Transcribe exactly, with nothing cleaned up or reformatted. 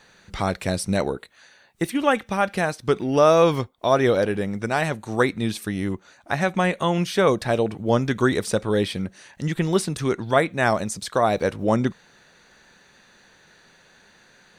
Podcast Network. If you like podcasts but love audio editing, then I have great news for you. I have my own show titled One Degree of Separation, and you can listen to it right now and subscribe at one degree.